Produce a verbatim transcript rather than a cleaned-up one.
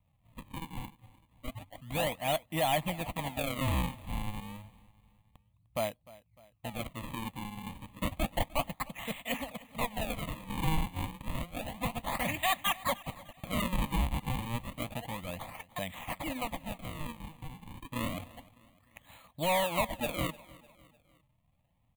Great. Uh, yeah, I think it's going to go. But, but, but. Thanks. Well, let's